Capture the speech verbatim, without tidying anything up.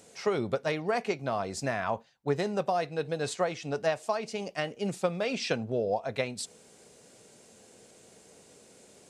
true, but they recognize now within the Biden administration that they're fighting an information war against